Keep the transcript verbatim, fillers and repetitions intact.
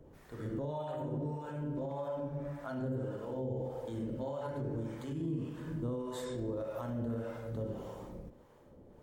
To be born of a woman born under the law in order to redeem those who were under the law.